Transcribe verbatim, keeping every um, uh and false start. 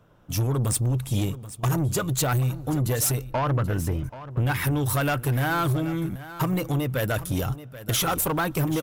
जोड़ मजबूत किए और हम जब चाहें उन जैसे और बदल दें। नहनु खलकनाहुम, हमने उन्हें पैदा किया। इरशाद फरमाया कि हमने